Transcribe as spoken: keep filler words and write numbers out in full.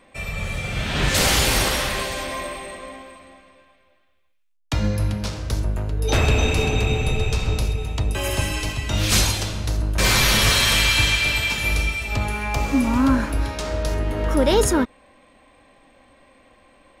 もうこれ以上